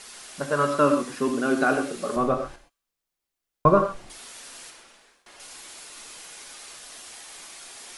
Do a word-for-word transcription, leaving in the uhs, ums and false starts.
مثلا هتشتغل فوتوشوب، ناوي تتعلم في البرمجه برمجه